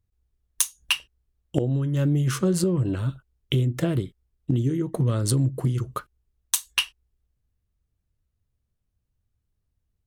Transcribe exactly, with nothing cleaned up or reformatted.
Omu nyamaishwa zoona entare niyo y'okubanza omu kwiruka.